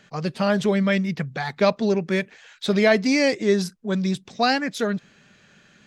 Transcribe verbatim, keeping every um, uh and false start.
other times where we might need to back up a little bit. So the idea is when these planets are in